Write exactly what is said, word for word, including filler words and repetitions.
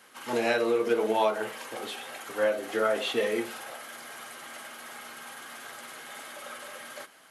I'm going to add a little bit of water. That was a rather dry shave.